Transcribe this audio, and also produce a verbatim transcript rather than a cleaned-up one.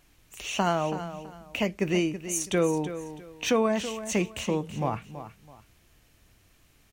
llaw, cegddu, stow, troell, teitl, moi.